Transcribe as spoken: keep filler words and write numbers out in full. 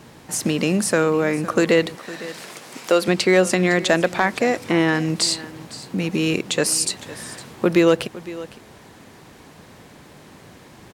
this meeting, so I included those materials in your agenda packet, and maybe just would be looking would be looking